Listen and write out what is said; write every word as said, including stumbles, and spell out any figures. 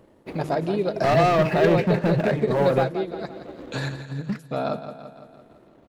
احنا في عجيبه. اه ايوه ايوه ايوه ايوه احنا هو في ده. عجيبه. ف